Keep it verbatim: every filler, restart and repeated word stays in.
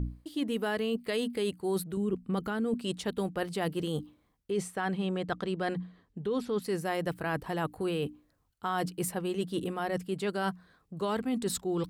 की दीवारें कई कई कोस दूर मकानों की छतों पर जा गिरीं। इस सानहे में तकरीबन दो सौ से ज़ायद अफराद हलाक हुए। आज इस हवेली की इमारत की जगह गवर्नमेंट स्कूल